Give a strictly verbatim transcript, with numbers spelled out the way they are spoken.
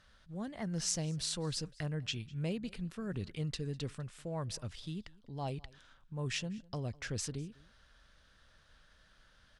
One and the same source of energy may be converted into the different forms of heat, light, motion, electricity,